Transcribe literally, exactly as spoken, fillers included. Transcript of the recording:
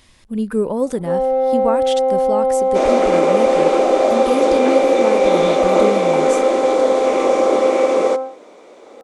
When he grew old enough, he watched the flocks of the people of Mecca and gained a livelihood by doing this.